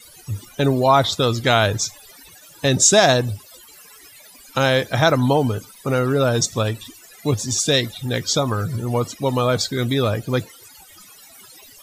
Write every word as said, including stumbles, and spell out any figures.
and watched those guys and said, I, I had a moment when I realized, like, what's at stake next summer and what's what my life's going to be like. Like,